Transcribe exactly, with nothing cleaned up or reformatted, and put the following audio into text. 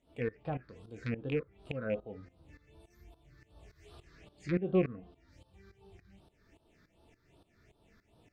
que descarto del cementerio fuera de juego. Siguiente turno.